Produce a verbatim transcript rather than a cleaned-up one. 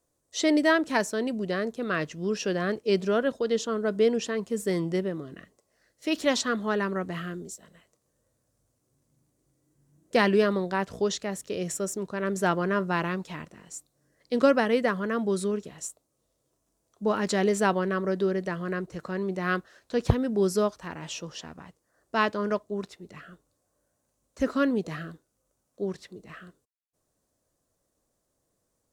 شنیدم کسانی بودند که مجبور شدند ادرار خودشان را بنوشند که زنده بمانند. فکرش هم حالم را به هم میزند. گلویم انقدر خشک است که احساس میکنم زبانم ورم کرده است. انگار برای دهانم بزرگ است. با عجله زبانم را دور دهانم تکان میدهم تا کمی بزاق ترشح شود. بعد آن را قورت میدهم. تکان میدهم. قورت میدهم.